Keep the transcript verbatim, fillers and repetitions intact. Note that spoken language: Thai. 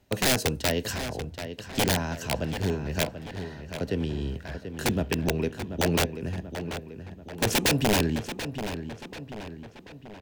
ก็แค่สนใจข่าวกีฬาข่าวบันเทิงนะครับก็จะมีขึ้นมาเป็นวงเล็บวงเล็บนะฮะวงเล็บนะฮะฟุตบอลพรีเมียร์ลีก